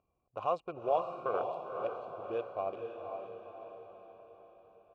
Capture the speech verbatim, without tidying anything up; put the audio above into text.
The husband walked first next to the dead body.